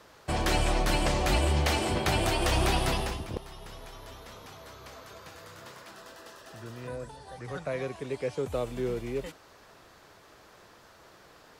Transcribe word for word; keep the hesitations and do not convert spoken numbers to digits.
दुनिया देखो टाइगर के लिए कैसे उतावली हो रही है।